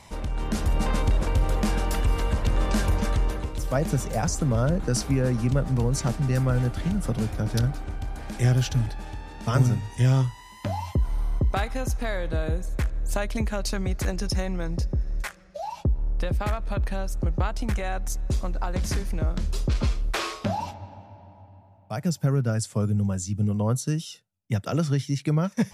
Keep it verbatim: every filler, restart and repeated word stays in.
Das war jetzt das erste Mal, dass wir jemanden bei uns hatten, der mal eine Träne verdrückt hat, ja? Ja, das stimmt. Wahnsinn. Und, ja. Bikers Paradise. Cycling Culture meets Entertainment. Der Fahrradpodcast mit Martin Gerz und Alex Hüfner. Bikers Paradise Folge Nummer siebenundneunzig. Ihr habt alles richtig gemacht.